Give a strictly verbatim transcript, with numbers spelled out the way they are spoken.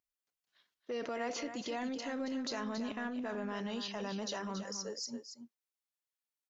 به عبارت دیگر می‌توانیم جهانی امن و به معنای کلمه جهان بسازیم.